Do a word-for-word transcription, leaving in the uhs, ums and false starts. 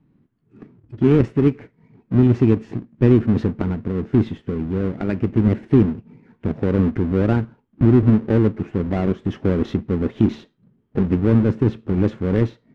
Η κυρία Στρίκ μίλησε για τις περίφημες επαναπροωθήσεις στο Αιγαίο, αλλά και την ευθύνη των χωρών του Βορρά που ρίχνουν όλο τους το βάρος στις χώρες υποδοχής, οδηγώντας τις πολλές φορές